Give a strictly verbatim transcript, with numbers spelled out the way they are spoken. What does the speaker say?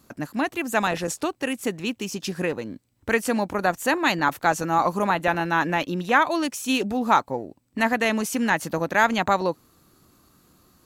метрів за майже сто тридцять дві тисячі гривень. При цьому продавцем майна вказано громадянина на ім'я Олексій Булгаков. Нагадаємо, сімнадцятого травня Павло